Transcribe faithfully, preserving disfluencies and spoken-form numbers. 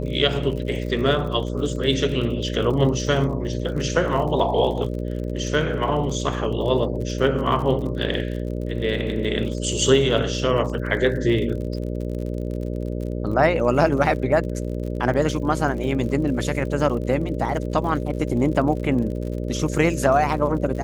ياخدوا اهتمام او فلوس باي شكل من الاشكال. هم مش فاهم مش فا- مش فارق معاهم العواقب، مش فارق معاهم الصح والغلط، مش فارق معاهم آه، ان ان الخصوصيه، الشرف، الحاجات دي. والله والله الواحد بجد، انا بقيت اشوف مثلا ايه من ضمن المشاكل اللي بتظهر قدامي. انت عارف طبعا حته ان انت ممكن تشوف ريلز او اي حاجه وانت